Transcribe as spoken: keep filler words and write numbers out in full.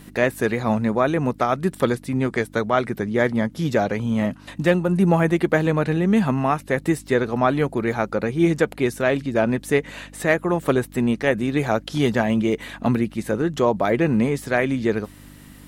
कैद से रिहा होने वाले मुतादिद फलस्तीनियों के इस्तकबाल की तैयारियां की जा रही हैं। जंगबंदी मुआहदे के पहले मरहले में हमास तैंतीस यरगमालियों को रिहा कर रही है, जबकि इसराइल की जानिब से सैकड़ों फलस्तीनी कैदी रिहा किए जाएंगे। अमरीकी सदर जो बाइडेन ने इसराइली